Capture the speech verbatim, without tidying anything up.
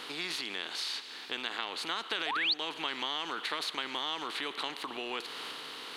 easiness in the house. Not that I didn't love my mom or trust my mom or feel comfortable with